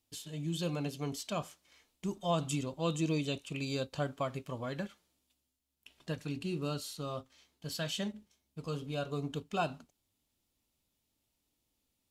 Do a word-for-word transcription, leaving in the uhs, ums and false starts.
user management stuff to Auth zero. Auth zero is actually a third-party provider that will give us uh, the session, because we are going to plug